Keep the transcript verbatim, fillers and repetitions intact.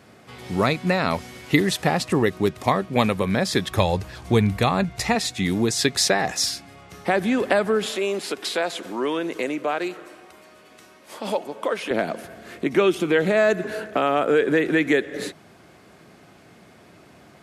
Right now, here's Pastor Rick with part one of a message called When God Tests You with Success. Have you ever seen success ruin anybody? Oh, of course you have. It goes to their head. Uh, they, they get